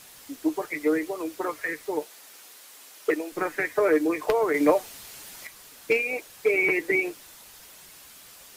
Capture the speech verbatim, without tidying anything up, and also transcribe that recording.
y tú porque yo vengo en un proceso, en un proceso de muy joven, ¿no? Y eh, de,